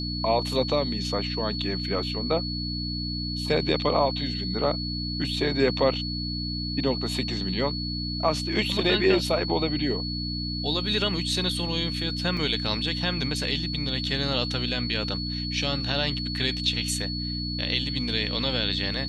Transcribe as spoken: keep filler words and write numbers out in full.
altı atan bir insan şu anki enflasyonda senede yapar altı yüz bin lira. üç senede yapar bir nokta sekiz milyon. Aslında üç seneye bir ev sahibi olabiliyor. Olabilir ama üç sene sonra oyun fiyatı hem öyle kalmayacak hem de mesela elli bin lira kenara atabilen bir adam şu an herhangi bir kredi çekse ya elli bin lirayı ona vereceğine